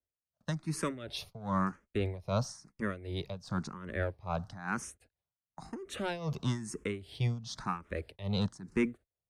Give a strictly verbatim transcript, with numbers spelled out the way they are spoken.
Thank you so much for being with us here on the EdSurge On Air podcast. Home child is a huge topic, and it's a big